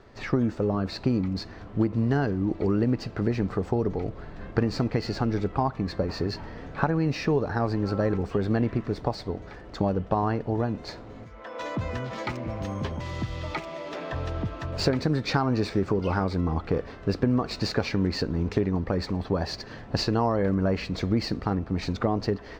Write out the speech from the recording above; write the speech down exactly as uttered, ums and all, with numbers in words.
through for live schemes with no or limited provision for affordable, but in some cases hundreds of parking spaces, how do we ensure that housing is available for as many people as possible to either buy or rent? So in terms of challenges for the affordable housing market, there's been much discussion recently, including on Place Northwest, a scenario in relation to recent planning permissions granted